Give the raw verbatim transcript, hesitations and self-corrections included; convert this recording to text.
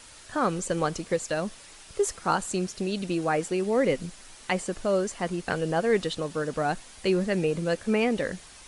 "Come," said Monte Cristo, "this cross seems to me to be wisely awarded. I suppose, had he found another additional vertebra, they would have made him a commander."